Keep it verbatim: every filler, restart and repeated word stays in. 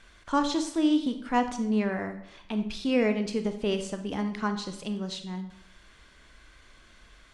Cautiously, he crept nearer and peered into the face of the unconscious Englishman.